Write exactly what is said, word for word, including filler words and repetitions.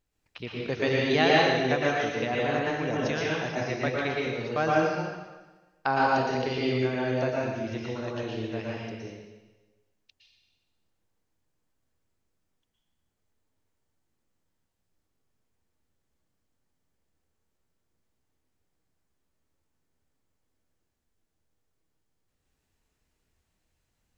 que preferiría directamente crear una simulación a que sepa que es falso, a tener que vivir una vida tan difícil como la que vive la gente.